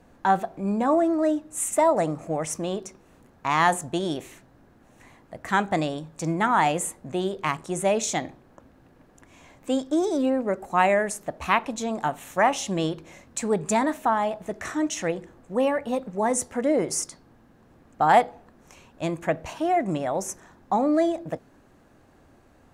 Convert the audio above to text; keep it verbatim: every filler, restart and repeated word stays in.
of knowingly selling horse meat as beef. The company denies the accusation. The E U requires the packaging of fresh meat to identify the country where it was produced. But in prepared meals, only the